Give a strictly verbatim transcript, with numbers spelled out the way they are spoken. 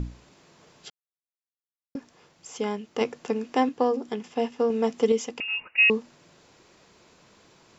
Sian Teck Tng Temple and Fairfield Methodist Secondary School.